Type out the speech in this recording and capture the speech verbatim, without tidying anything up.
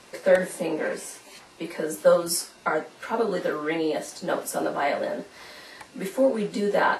third fingers, because those are probably the ringiest notes on the violin. Before we do that,